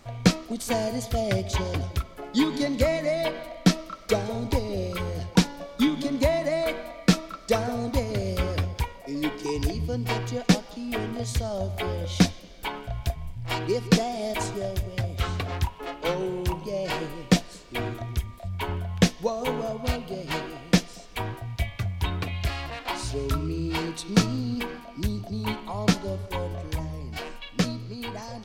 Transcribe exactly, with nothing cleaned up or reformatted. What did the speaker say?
with satisfaction. You can get it down there. You can get it down there. You can even get your ackee and your saltfish, if that's your wish. Oh yes. Whoa, whoa, whoa, yes. So meet me, meet me on the front line. Meet me down.